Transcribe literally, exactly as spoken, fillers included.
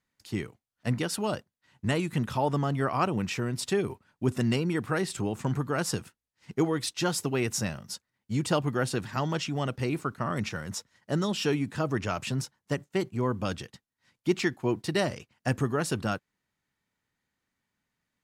Q. And guess what? Now you can call them on your auto insurance too with the Name Your Price tool from Progressive. It works just the way it sounds. You tell Progressive how much you want to pay for car insurance, and they'll show you coverage options that fit your budget. Get your quote today at progressive dot com.